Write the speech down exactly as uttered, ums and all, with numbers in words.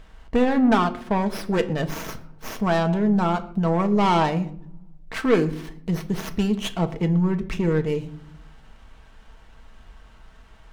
Bear not false witness, slander not nor lie. Truth is the speech of inward purity.